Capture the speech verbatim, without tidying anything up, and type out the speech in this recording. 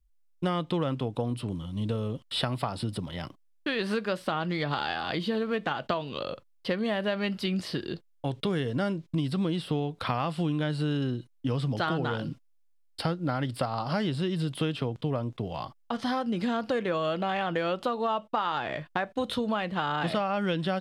那杜兰朵公主呢？你的想法是怎么样？就也是个傻女孩啊，一下就被打动了，前面还在那边矜持。哦，对，那你这么一说，卡拉夫应该是有什么过人？他哪里渣、啊？他也是一直追求杜兰朵啊！啊，他你看他对柳儿那样，柳儿照顾他爸，哎，还不出卖他、欸。不是啊，人家